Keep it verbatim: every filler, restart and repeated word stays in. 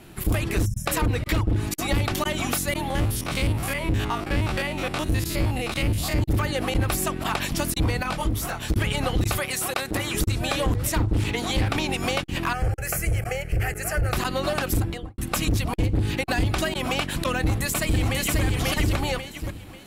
Fakers, time to go. See, I ain't play you, same lane, game fame. I bang bang and put the shame in the game shame. Fire man, I'm so hot. Trust me, man, I won't stop. Spitting all these phrases to the day you see me on top. And yeah, I mean it, man. I don't wanna see it, man. Had to turn on time to learn them something like the teacher, man. And I ain't playing, man. Thought I need to say it, man. Say it, man.